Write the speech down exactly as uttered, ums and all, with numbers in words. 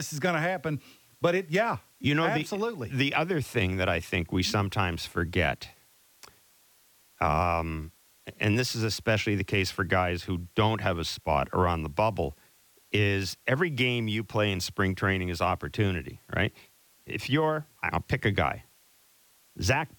this is going to happen. But, it, yeah, you know, absolutely. The, the other thing that I think we sometimes forget, um, and this is especially the case for guys who don't have a spot or on the bubble, is every game you play in spring training is opportunity, right? If you're, I'll pick a guy, Zach